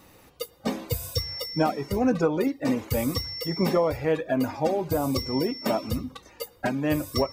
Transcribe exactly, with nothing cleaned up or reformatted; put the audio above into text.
Now, if you want to delete anything, you can go ahead and hold down the delete button, and then what